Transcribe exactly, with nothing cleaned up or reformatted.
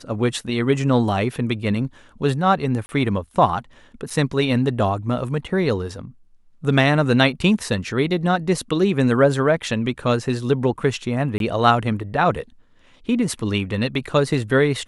of which the original life and beginning was not in the freedom of thought, but simply in the dogma of materialism. The man of the nineteenth century did not disbelieve in the resurrection because his liberal Christianity allowed him to doubt it. He disbelieved in it because his very